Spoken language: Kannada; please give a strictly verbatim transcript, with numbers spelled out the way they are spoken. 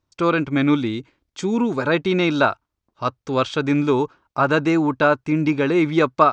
ರೆಸ್ಟೋರೆಂಟ್ ಮೆನುಲಿ ಚೂರೂ ವೆರೈಟಿನೇ ಇಲ್ಲ, ಹತ್ತ್ ವರ್ಷದಿಂದ್ಲೂ ಅದದೇ ಊಟ ತಿಂಡಿಗಳೇ ಇವ್ಯಪ್ಪ.